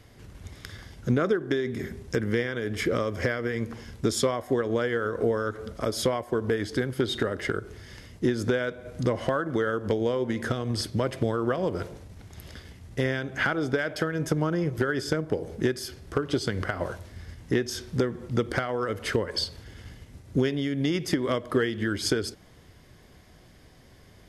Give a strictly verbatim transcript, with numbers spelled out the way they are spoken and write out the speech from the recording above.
Another big advantage of having the software layer or a software-based infrastructure is that the hardware below becomes much more irrelevant. And how does that turn into money? Very simple. It's purchasing power. It's the, the power of choice. When you need to upgrade your system,